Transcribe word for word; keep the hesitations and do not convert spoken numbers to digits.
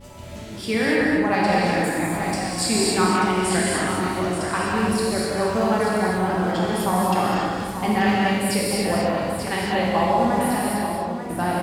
Here, what I did is to not have any stretch marks on my was I used their cocoa butter formula, which is a solid jar, and then I mixed it with oil, and I put it all over my stuff.